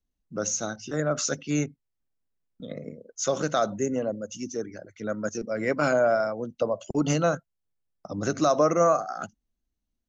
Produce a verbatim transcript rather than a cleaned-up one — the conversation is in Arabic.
بس هتلاقي نفسك ايه، يعني ساخط على الدنيا لما تيجي ترجع. لكن لما تبقى جايبها وانت مطحون هنا، اما تطلع بره